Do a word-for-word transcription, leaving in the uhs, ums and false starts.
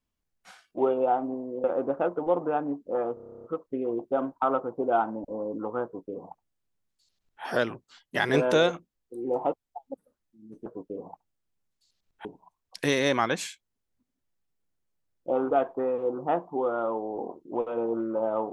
ويعني دخلت برضه يعني آه، شفت كام حلقة كده عن آه، اللغات وكده. حلو. يعني انت آه، الحتة وكده ايه ايه معلش بتاعت الهات و- و- وال-